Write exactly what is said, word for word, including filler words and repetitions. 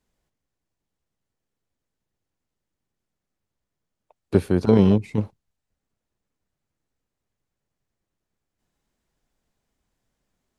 Perfeitamente.